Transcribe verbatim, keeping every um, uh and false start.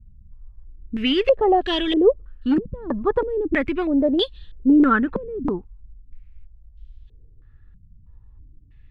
వీధి కళాకారులలో ఇంత అద్భుతమైన ప్రతిభ ఉందని నేను అనుకోలేదు.